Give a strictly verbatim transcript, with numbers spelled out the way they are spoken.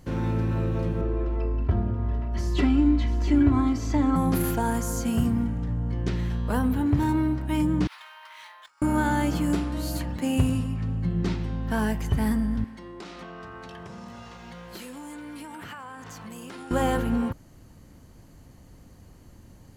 A stranger to myself I seem when remembering who I used to be back then. You and your heart, me wearing